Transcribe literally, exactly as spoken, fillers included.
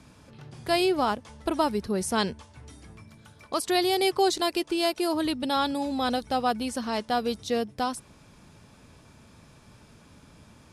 ਕਈ ਵਾਰ ਪ੍ਰਭਾਵਿਤ ਹੋਏ ਸਨ। ਆਸਟ੍ਰੇਲੀਆ ਨੇ ਘੋਸ਼ਣਾ ਕੀਤੀ ਹੈ ਕਿ ਉਹ ਲਿਬਨਾਨ ਨੂੰ ਮਾਨਵਤਾਵਾਦੀ ਸਹਾਇਤਾ ਵਿੱਚ ਦਸ